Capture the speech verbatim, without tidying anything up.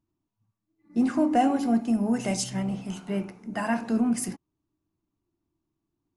Энэхүү байгууллагуудын үйл ажиллагааны хэлбэрийг дараах дөрвөн хэсэгт